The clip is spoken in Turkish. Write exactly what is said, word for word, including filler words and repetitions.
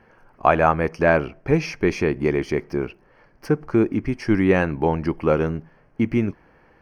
Alametler peş peşe gelecektir. Tıpkı ipi çürüyen boncukların, ipin